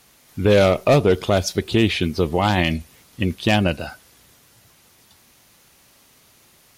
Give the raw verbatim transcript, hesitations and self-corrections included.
There are other classifications of wine in Canada.